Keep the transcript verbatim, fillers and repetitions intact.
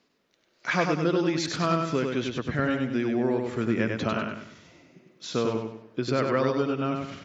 how the Middle East conflict is preparing the world for the end time. So, is that relevant enough?